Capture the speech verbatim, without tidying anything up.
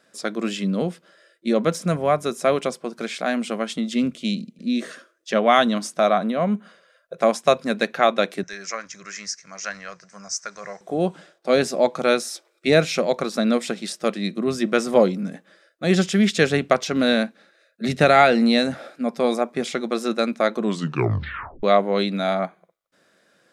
Gruzinów i obecne władze cały czas podkreślają, że właśnie dzięki ich działaniom, staraniom ta ostatnia dekada, kiedy rządzi gruzińskie marzenie od dwunastego roku, to jest okres, pierwszy okres w najnowszej historii Gruzji bez wojny. No i rzeczywiście, jeżeli patrzymy literalnie, no to za pierwszego prezydenta Gruzji była wojna